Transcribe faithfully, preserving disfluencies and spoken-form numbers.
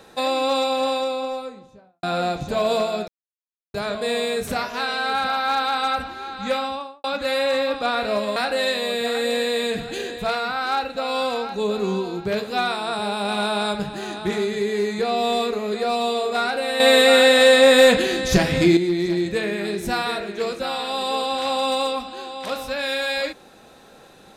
شب تا دم سحر یاد برادره، فردا غروب غم بیار و یاوره. شهید سرجزا